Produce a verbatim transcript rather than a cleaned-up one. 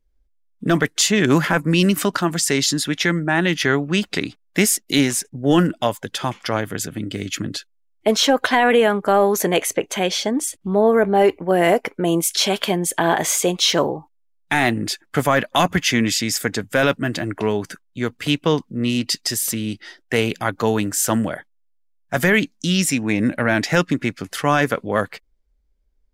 Number two, have meaningful conversations with your manager weekly. This is one of the top drivers of engagement. Ensure clarity on goals and expectations. More remote work means check-ins are essential. And provide opportunities for development and growth. Your people need to see they are going somewhere. A very easy win around helping people thrive at work